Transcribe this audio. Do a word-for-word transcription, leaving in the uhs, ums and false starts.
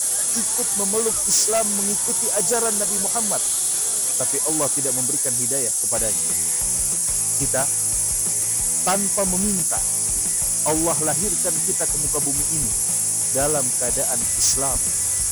ikut memeluk Islam, mengikuti ajaran Nabi Muhammad, tapi Allah tidak memberikan hidayah kepadanya. Kita tanpa meminta, Allah lahirkan kita ke muka bumi ini dalam keadaan Islam,